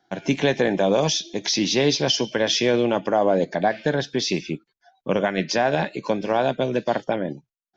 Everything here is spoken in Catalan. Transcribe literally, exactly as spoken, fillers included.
L'article trenta-dos exigeix la superació d'una prova de caràcter específic, organitzada i controlada pel Departament.